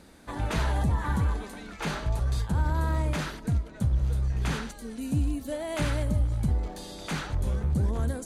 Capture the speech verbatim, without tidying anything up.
I can't believe it.